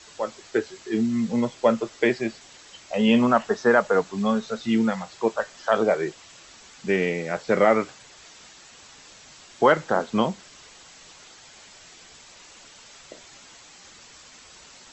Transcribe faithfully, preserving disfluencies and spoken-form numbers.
cuantos peces, un, unos cuantos peces ahí en una pecera, pero pues no es así una mascota que salga de, de a cerrar puertas, ¿no?